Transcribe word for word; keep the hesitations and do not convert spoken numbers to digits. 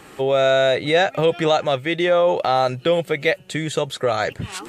So uh, yeah, hope you like my video and don't forget to subscribe.